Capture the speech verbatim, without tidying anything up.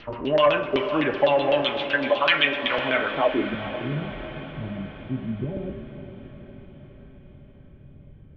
One, feel free to follow along on the screen behind me if you don't have a copy of that.